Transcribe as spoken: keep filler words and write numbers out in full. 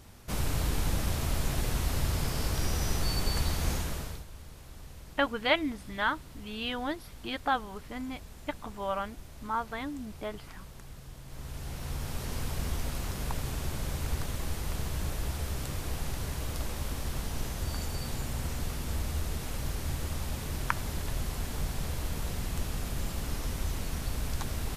Agdal n zzna d yiwen seg yiṭabuten iqburen maḍi n talsa.